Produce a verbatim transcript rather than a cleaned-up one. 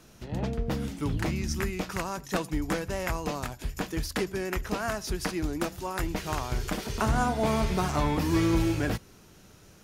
The Weasley clock tells me where they all are, if they're skipping a class or stealing a flying car. I want my own room and